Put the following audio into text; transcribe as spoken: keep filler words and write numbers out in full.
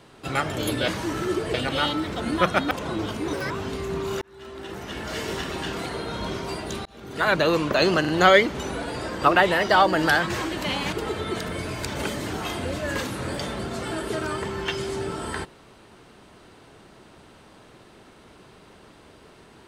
năm nghìn lên năm năm nó là tự tự mình thôi, còn đây là nó cho mình mà.